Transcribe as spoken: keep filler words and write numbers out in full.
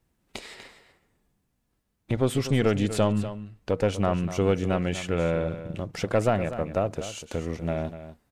Nieposłuszni rodzicom, to też nam przywodzi na myśl no, przekazania, prawda? Też te różne